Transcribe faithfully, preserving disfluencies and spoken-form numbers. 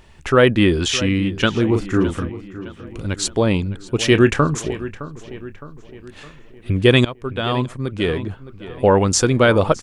Her ideas she gently withdrew from and explained what she had returned for. In getting up or down from the gig, or when sitting by the hut